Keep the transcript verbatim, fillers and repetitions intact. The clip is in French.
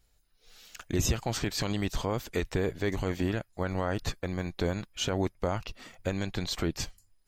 Les circonscriptions limitrophes étaient Vegreville, Wainwright, Edmonton, Sherwood Park, Edmonton St.